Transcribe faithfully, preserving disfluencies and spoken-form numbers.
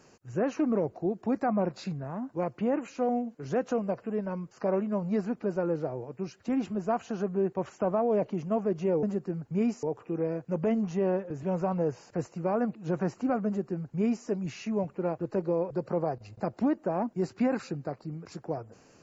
W zeszłym roku płyta Marcina była pierwszą rzeczą, na której nam z Karoliną niezwykle zależało. Otóż chcieliśmy zawsze, żeby powstawało jakieś nowe dzieło. Będzie tym miejscem, które no, będzie związane z festiwalem, że festiwal będzie tym miejscem i siłą, która do tego doprowadzi. Ta płyta jest pierwszym takim przykładem.